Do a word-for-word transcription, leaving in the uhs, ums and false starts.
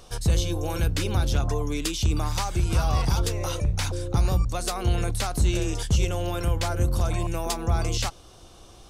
Said she wanna be my job, but really she my hobby, y'all. Uh, uh, uh, I'm a buzz on on a Tati. She don't wanna ride a car, you know I'm riding shot.